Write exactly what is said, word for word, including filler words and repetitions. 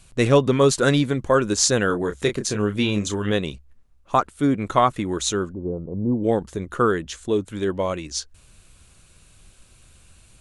They held the most uneven part of the center where thickets and ravines were many. Hot food and coffee were served to them, and new warmth and courage flowed through their bodies.